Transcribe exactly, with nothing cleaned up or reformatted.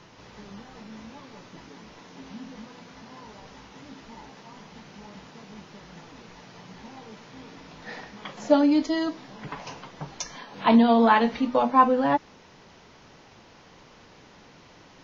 So YouTube, I know a lot of people are probably laughing.